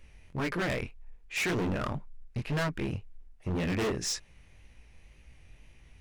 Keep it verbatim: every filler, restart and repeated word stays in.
Why gray? Surely no, it cannot be, and yet it is.